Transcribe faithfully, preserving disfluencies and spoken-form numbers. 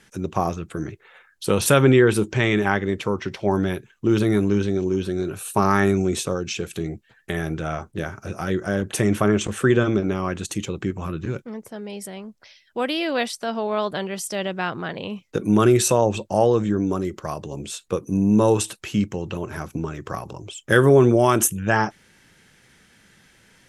the positive for me. So seven years of pain, agony, torture, torment, losing and losing and losing. And it finally started shifting. And uh, yeah, I, I obtained financial freedom. And now I just teach other people how to do it. That's amazing. What do you wish the whole world understood about money? That money solves all of your money problems, but most people don't have money problems. Everyone wants that